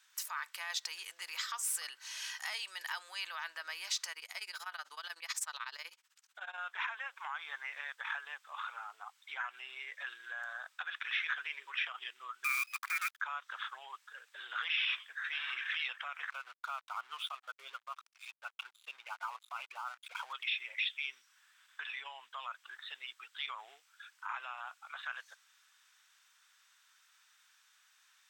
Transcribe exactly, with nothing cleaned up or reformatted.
يدفع كاش يقدر يحصل أي من أمواله عندما يشتري أي غرض ولم يحصل عليه؟ بحالات معينة، بحالات أخرى لا. يعني قبل كل شيء خليني أقول شغلة، إنه الكارد فرود، الغش في في إطار الكريدت كارد عم يوصل مبالغ ضخمة جدا كل سنة. يعني على الصعيد العالم في حوالي شيء عشرين بليون دولار كل سنة بيضيعوا على مسألة